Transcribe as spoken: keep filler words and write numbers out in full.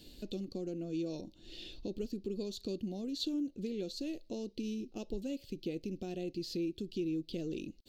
τον κορονοϊό. Ο Πρωθυπουργός Σκοτ Μόρισον δήλωσε ότι αποδέχθηκε την παραίτηση του κυρίου Κέλλη.